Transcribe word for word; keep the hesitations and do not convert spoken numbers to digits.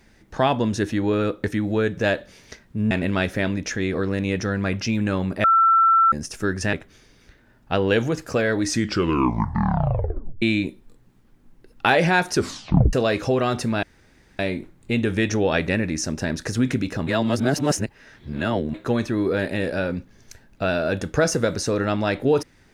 problems, if you will, if you would, that in my family tree or lineage or in my genome. For example, I live with Claire. We see each other every day. I have to to like hold on to my, my individual identity sometimes, because we could become no going through a, a, a depressive episode, and I'm like, well,